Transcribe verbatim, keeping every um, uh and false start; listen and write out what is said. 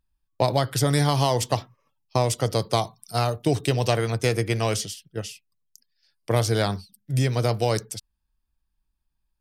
Va- vaikka se on ihan hauska, hauska tota, äh, tuhkimotarina tietenkin noissa, jos Brasilian Guimata voittaisi.